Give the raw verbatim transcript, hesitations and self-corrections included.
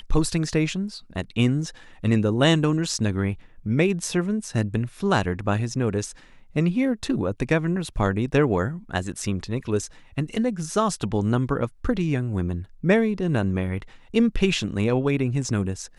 posting stations, at inns, and in the landowner's snuggery, maidservants had been flattered by his notice, and here, too, at the governor's party, there were, as it seemed to Nicholas, an inexhaustible number of pretty young women, married and unmarried, impatiently awaiting his notice.